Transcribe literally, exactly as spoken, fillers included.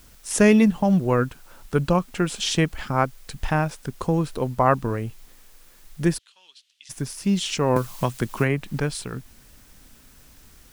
Sailing homeward, the doctor's ship had to pass the coast of Barbary. This coast is the seashore of the Great Desert.